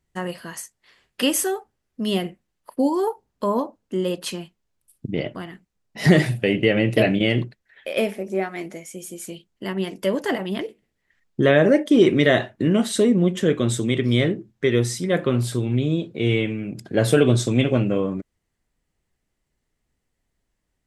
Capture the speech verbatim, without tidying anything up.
abejas. ¿Queso, miel, jugo o leche? Bien. Bueno, Efectivamente la te- miel. efectivamente, sí, sí, sí. La miel. ¿Te gusta la miel? La verdad que, mira, no soy mucho de consumir miel, pero sí la consumí, em, la suelo consumir cuando